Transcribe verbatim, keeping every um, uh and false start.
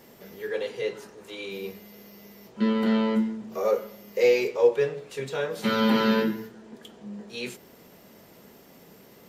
You're going to hit the uh, A open two times, E,